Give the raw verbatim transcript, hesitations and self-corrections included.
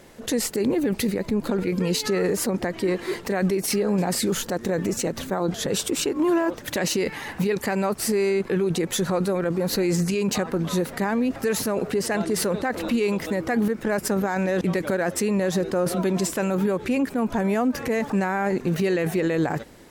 Czystej. Nie wiem, czy w jakimkolwiek mieście są takie tradycje. U nas już ta tradycja trwa od sześciu siedmiu lat. W czasie Wielkanocy ludzie przychodzą, robią sobie zdjęcia pod drzewkami. Zresztą piesanki są tak piękne, tak wypracowane i dekoracyjne, że to będzie stanowiło piękną pamiątkę na wiele, wiele lat.